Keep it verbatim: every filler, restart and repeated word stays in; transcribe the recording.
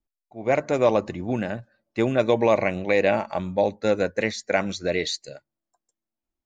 La coberta de la tribuna té una doble renglera amb volta de tres trams d'aresta.